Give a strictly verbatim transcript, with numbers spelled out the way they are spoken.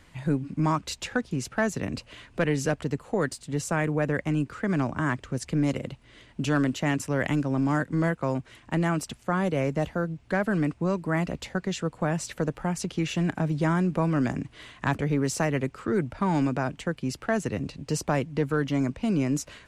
who mocked Turkey's president, but it is up to the courts to decide whether any criminal act was committed. German Chancellor Angela Mar- Merkel announced Friday that her government will grant a Turkish request for the prosecution of Jan Böhmermann after he recited a crude poem about Turkey's president, despite diverging opinions